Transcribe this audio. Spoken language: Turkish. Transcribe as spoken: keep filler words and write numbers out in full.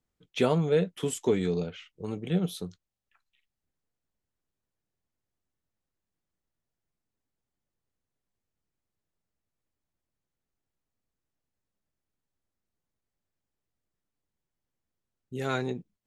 Cam ve tuz koyuyorlar. Onu biliyor musun? Yani